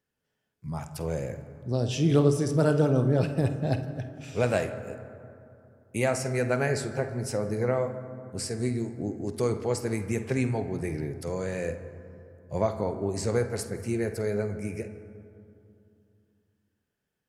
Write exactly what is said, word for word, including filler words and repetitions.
Ma to je... Znači, igralo se i s Maradonom, jel? Gledaj, ja sam jedanaest utakmica odigrao u Sevilju u, u toj postavi gdje tri mogu da igraju. To je, ovako, iz ove perspektive, to je jedan giga...